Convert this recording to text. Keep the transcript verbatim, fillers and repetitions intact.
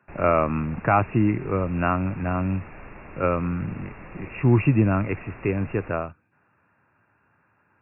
um, kasi um, ng ng um, sushi din ang existensya ta